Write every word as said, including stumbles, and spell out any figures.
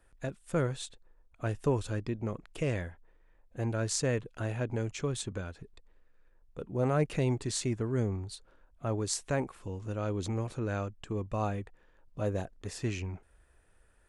At first I thought I did not care, and I said I had no choice about it. But when I came to see the rooms, I was thankful that I was not allowed to abide by that decision.